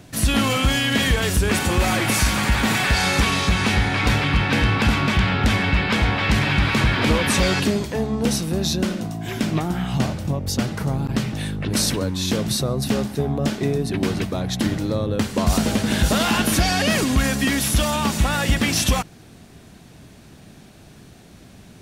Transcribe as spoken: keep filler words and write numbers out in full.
To alleviate this plight, no taking in this vision, my heart pops, I cry. And the sweatshop sounds felt in my ears, it was a backstreet lullaby. I'll tell you if you saw her, you'd be struck.